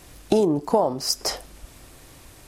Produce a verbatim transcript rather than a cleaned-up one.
inkomst,